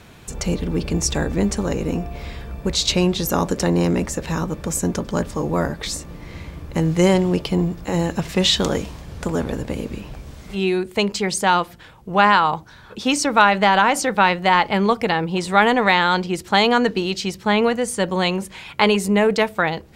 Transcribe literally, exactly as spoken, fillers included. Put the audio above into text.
We can start ventilating, which changes all the dynamics of how the placental blood flow works. And then we can uh, officially deliver the baby. You think to yourself, wow, he survived that, I survived that, and look at him. He's running around, he's playing on the beach, he's playing with his siblings, and he's no different.